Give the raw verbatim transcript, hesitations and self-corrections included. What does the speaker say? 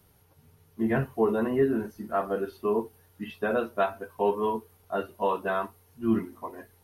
میگن خوردن یه دونه سیب اول صبح بیشتر از بهره خوابو از آدم دور میکنه.